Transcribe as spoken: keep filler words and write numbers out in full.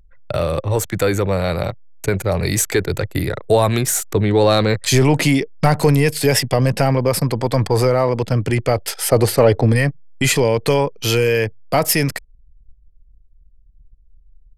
uh, hospitalizovaná na centrálnej iske, to je taký O A M I S, to my voláme. Čiže Luky, nakoniec, ja si pamätám, lebo ja som to potom pozeral, lebo ten prípad sa dostal aj ku mne, išlo o to, že pacient